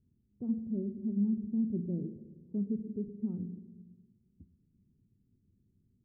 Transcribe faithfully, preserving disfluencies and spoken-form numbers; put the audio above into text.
Doctors have not set a date for his discharge.